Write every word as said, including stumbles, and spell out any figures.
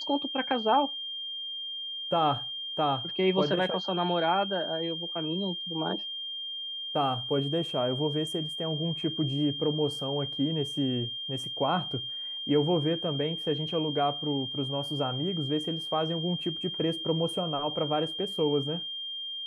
desconto pra casal. Tá, tá. Porque aí você Pode vai deixar. com a sua namorada, aí eu vou com a minha e tudo mais. Tá, pode deixar. Eu vou ver se eles têm algum tipo de promoção aqui nesse, nesse quarto. E eu vou ver também se a gente alugar para os nossos amigos, ver se eles fazem algum tipo de preço promocional para várias pessoas, né?